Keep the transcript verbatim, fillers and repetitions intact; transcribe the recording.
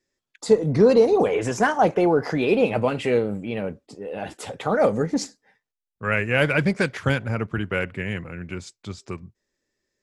to good anyways. It's not like they were creating a bunch of, you know, t- uh, t- turnovers. Right. Yeah. I, I think that Trent had a pretty bad game. I mean, just, just a